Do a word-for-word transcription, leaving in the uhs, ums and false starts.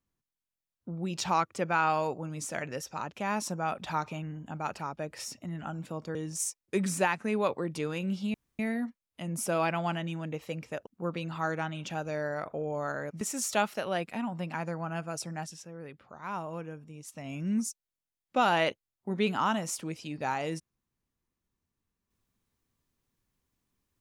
we talked about when we started this podcast about talking about topics in an unfiltered is exactly what we're doing here. And so I don't want anyone to think that we're being hard on each other, or this is stuff that, like, I don't think either one of us are necessarily proud of these things, but we're being honest with you guys.